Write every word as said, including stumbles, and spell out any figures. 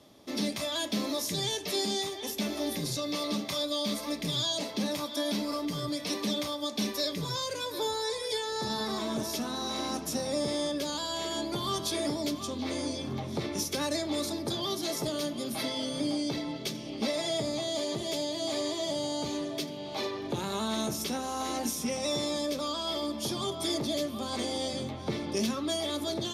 Llega a conocerte, está confuso, no lo puedo explicar, pero te juro, mami, que te lo amo, a ti te va a bailar. Pásate la noche junto a mí, estaremos juntos hasta el fin. Yeah. Hasta el cielo yo te llevaré, déjame adueñar.